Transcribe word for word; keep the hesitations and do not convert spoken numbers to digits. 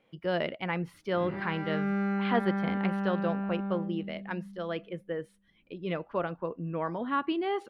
good, and I'm still kind of hesitant. I still don't quite believe it. I'm still like, is this, you know, quote unquote normal happiness,